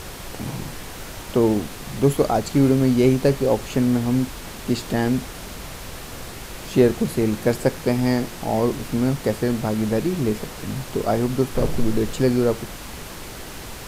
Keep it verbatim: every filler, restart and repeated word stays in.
तो दोस्तों आज की वीडियो में यही था कि ऑप्शन में हम किस टाइम शेयर को सेल कर सकते हैं और उसमें कैसे भागीदारी ले सकते हैं। तो आई होप दोस्तों आपको वीडियो अच्छी लगी और आपको